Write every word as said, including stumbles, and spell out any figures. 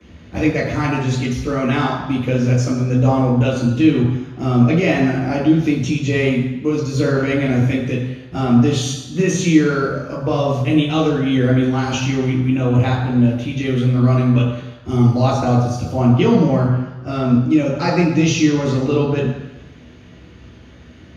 I think that kind of just gets thrown out because that's something that Donald doesn't do. Um, again, I do think T J was deserving, and I think that um, this this year above any other year. I mean, last year we, we know what happened. Uh, T J was in the running, but um, lost out to Stephon Gilmore. Um, you know, I think this year was a little bit